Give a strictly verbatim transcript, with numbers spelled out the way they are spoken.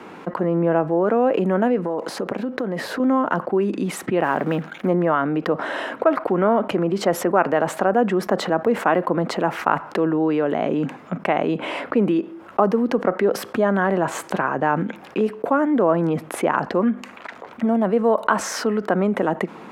con il mio lavoro e non avevo soprattutto nessuno a cui ispirarmi nel mio ambito, qualcuno che mi dicesse guarda la strada giusta ce la puoi fare come ce l'ha fatto lui o lei, ok? Quindi ho dovuto proprio spianare la strada e quando ho iniziato non avevo assolutamente la tecnologia